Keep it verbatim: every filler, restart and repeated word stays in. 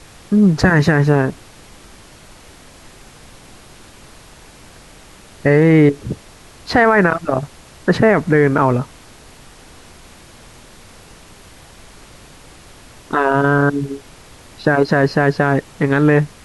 อืมใช่ใช่ใช่เอ้ยใช่ว่ายน้ำเหรอไม่ใช่แบบเดินเอาเหรออ่าใช่ใช่ใช่ใช่อย่างนั้นเลย